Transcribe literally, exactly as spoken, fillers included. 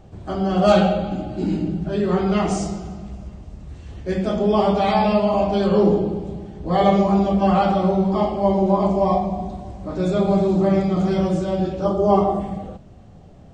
أما بعد، أيها الناس، اتقوا الله تعالى وأطيعوه، واعلموا أن طاعته أقوم وأقوى، وتزودوا فإن خير الزاد التقوى.